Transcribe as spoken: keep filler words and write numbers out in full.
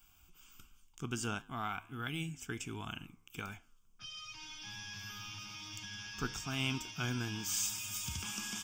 for Berserk. Alright, ready? three, two, one, go. Proclaimed Omens.